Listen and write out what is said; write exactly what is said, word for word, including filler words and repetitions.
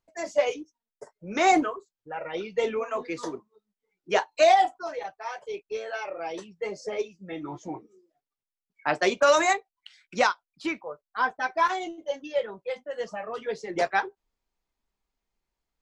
seis menos la raíz del uno, que es uno. Ya, esto de acá te queda raíz de seis menos uno. ¿Hasta ahí todo bien? Ya, chicos, ¿hasta acá entendieron que este desarrollo es el de acá?